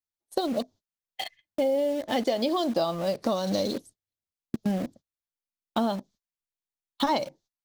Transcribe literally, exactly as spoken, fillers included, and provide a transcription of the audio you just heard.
そうなへえ、あ、じゃあ日本とあんまり変わんないです。うん。ああ。はい。